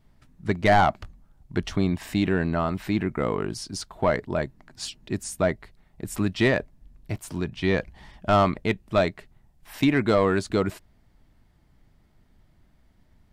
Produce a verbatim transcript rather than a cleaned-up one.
the gap between theater and non-theater growers is quite like, it's like, it's legit. It's legit. Um, it like theater goers go to th-